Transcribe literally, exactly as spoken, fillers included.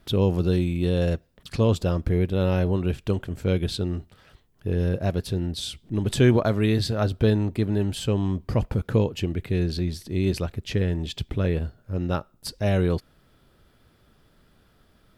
over the uh, close down period, and I wonder if Duncan Ferguson, uh, Everton's number two, whatever he is, has been giving him some proper coaching, because he's he is like a changed player, and that aerial